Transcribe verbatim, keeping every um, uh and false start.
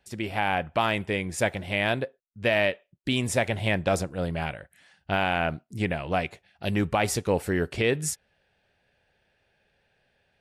to be had buying things secondhand, that being secondhand doesn't really matter. Um, you know, like a new bicycle for your kids.